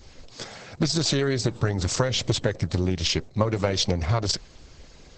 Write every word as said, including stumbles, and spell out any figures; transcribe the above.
This is a series that brings a fresh perspective to leadership, motivation, and how to